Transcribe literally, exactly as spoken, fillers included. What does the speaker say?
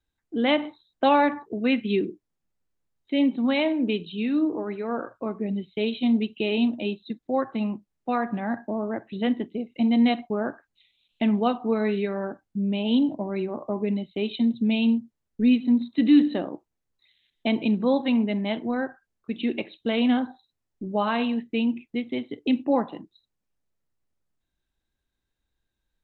Let's start with you. Since when did you or your organization become a supporting partner or representative in the network? And what were your main or your organization's main reasons to do so? And involving the network, could you explain us why you think this is important?